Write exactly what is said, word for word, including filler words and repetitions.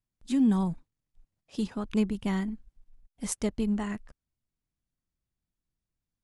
You know, he hotly began, stepping back.